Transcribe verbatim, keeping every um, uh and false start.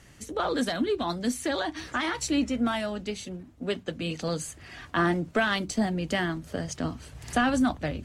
Well, there's only one. There's Cilla. I actually did my audition with the Beatles, and Brian turned me down first off. So I was not very